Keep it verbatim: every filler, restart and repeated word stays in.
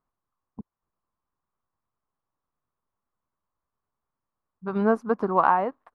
بمناسبة الوقعات،